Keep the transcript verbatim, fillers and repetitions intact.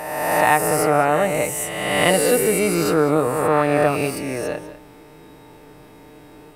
access your violin case. And it's just as easy to remove for when you don't need to use it.